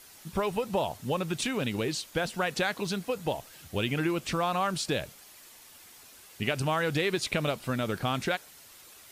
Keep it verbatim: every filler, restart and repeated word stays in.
pro football. One of the two, anyways. Best right tackles in football. What are you going to do with Teron Armstead? You got Demario Davis coming up for another contract.